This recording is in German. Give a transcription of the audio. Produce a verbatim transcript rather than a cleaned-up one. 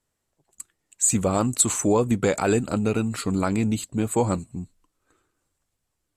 Sie waren zuvor wie bei allen anderen schon lange nicht mehr vorhanden.